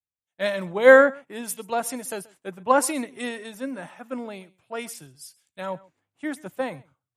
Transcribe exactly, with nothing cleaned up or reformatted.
And where is the blessing? It says that the blessing is in the heavenly places. Now, here's the thing.